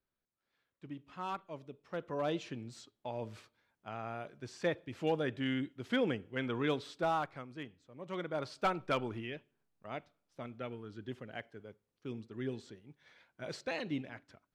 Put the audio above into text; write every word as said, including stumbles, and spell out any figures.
to be part of the preparations of uh, the set before they do the filming, when the real star comes in. So I'm not talking about a stunt double here, right? Stunt double is a different actor that films the real scene. Uh, a stand-in actor.